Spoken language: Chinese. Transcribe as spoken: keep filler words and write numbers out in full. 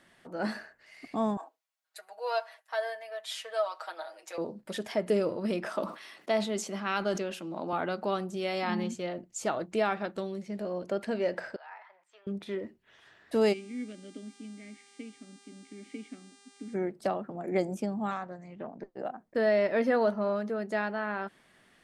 的。嗯。只不过他的那个吃的我可能就不是太对我胃口，但是其他的就什么玩的逛街呀，那嗯。些小店儿、小东西都都特别可爱，很精致。对，日本的东西应该是非常精致，非常就是叫什么人性化的那种，对吧？对，而且我从就加拿大